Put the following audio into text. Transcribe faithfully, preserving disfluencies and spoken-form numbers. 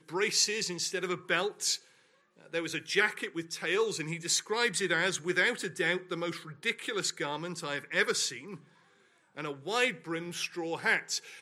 braces instead of a belt. Uh, there was a jacket with tails, and he describes it as, without a doubt, the most ridiculous garment I have ever seen, and a wide-brimmed straw hat.